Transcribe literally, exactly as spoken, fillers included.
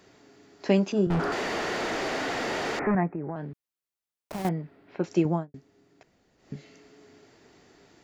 twenty, two ninety one, ten, fifty one.